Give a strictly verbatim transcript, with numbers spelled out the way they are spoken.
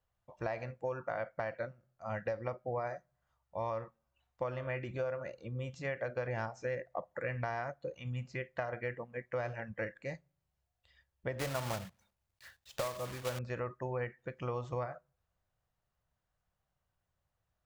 Flag and pole pattern develop हुआ है और पॉलीमेडिक्योर में इमीडिएट अगर यहाँ से अप ट्रेंड आया तो इमीडिएट टारगेट होंगे ट्वेल्व हंड्रेड के with in a month. Stock अभी वन ज़ीरो टू एट पे क्लोज हुआ है।